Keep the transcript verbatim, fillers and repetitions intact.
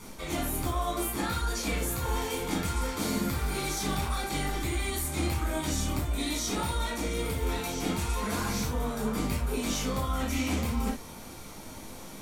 Еще один.